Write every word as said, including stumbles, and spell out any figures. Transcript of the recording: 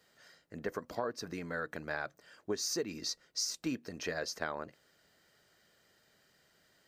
in different parts of the American map, with cities steeped in jazz talent.